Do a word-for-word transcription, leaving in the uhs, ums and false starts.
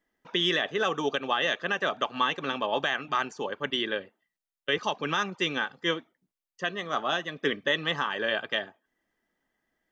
ปีแหละที่เราดูกันไว้อ่ะก็น่าจะแบบดอกไม้กำลังแบบว่าแบานบานสวยพอดีเลยเฮ้ยขอบคุณมากจริงอ่ะคือฉันยังแบบว่ายังตื่นเต้นไม่หายเลยอ่ะแก